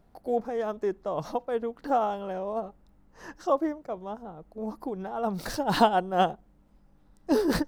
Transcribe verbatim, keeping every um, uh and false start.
กูพยายามติดต่อเขาไปทุกทางแล้วอะเขาพิมพ์กลับมาหากูว่ากูน่ารำคาญอะ